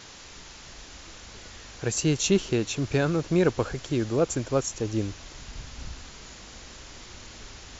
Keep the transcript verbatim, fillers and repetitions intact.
Россия Чехия чемпионат мира по хоккею двадцать двадцать один.